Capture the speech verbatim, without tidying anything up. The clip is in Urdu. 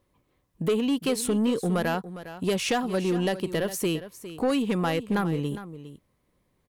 دہلی کے سنی امراء یا شاہ ولی اللہ کی طرف سے کوئی حمایت نہ ملی۔